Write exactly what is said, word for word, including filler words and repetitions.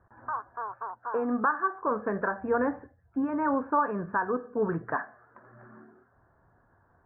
En bajas concentraciones tiene uso en salud pública.